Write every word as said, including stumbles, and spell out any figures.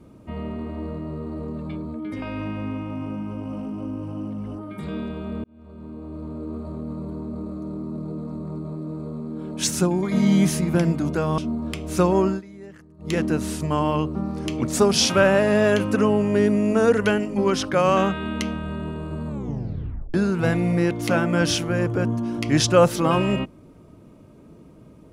So easy, wenn du da bist, so leicht jedes Mal und so schwer drum immer, wenn du musst gehen. Weil wenn wir zusammen schweben, ist das Land